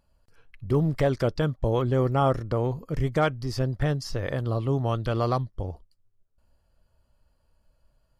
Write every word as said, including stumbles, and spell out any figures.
Dum kelka tempo Leonardo rigardis enpense en la lumon de la lampo.